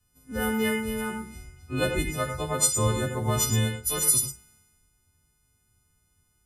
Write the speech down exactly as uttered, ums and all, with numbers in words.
Lepiej traktować to jako właśnie coś, co